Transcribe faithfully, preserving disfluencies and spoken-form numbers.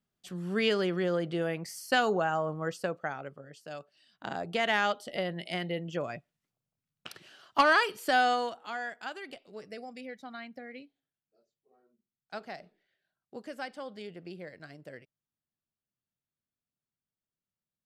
really, really doing so well, and we're so proud of her. So uh, get out and, and enjoy. All right. So our other, they won't be here till nine thirty? Okay. Well, because I told you to be here at nine thirty.